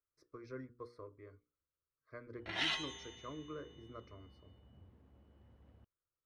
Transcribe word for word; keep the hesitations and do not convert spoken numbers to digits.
"Spojrzeli po sobie. Henryk bziknął przeciągle i znacząco."